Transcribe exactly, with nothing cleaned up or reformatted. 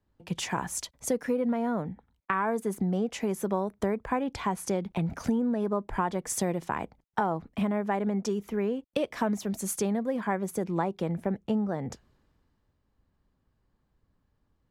could trust, so I created my own. Ours is made traceable, third-party tested, and clean label project certified. Oh, and our vitamin D three, it comes from sustainably harvested lichen from England.